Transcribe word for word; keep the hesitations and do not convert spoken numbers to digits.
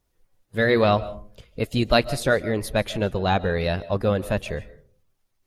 Very well. If you'd like to start your inspection of the lab area, I'll go and fetch her.